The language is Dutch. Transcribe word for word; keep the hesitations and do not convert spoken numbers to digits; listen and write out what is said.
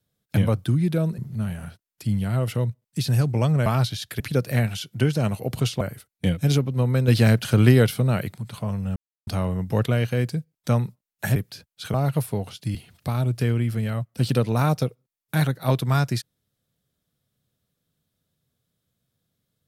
En ja. wat doe je dan? Nou ja, tien jaar of zo. Is een heel belangrijk basisscript. Heb je dat ergens dusdanig opgeschreven? Ja. En dus op het moment dat jij hebt geleerd van, nou, ik moet gewoon uh, onthouden mijn bord leeg eten. Dan heb je geslagen volgens die padentheorie van jou. Dat je dat later eigenlijk automatisch